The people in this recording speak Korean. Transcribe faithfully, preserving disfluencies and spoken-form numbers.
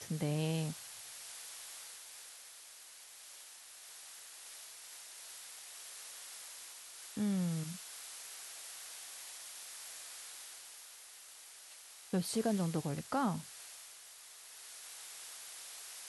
같은데. 음. 몇 시간 정도 걸릴까?